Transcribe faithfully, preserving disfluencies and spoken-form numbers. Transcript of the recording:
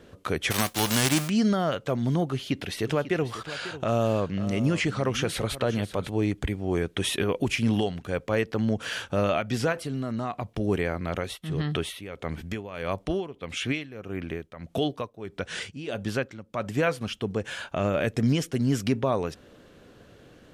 черноплодная рябина, там много хитростей. Это, во-первых, не очень хорошее срастание подвоя и привоя, то есть очень ломкое, поэтому обязательно на опоре она растет. Угу. То есть я там вбиваю опору, там швеллер или там кол какой-то, и обязательно подвязано, чтобы это место не сгибалось.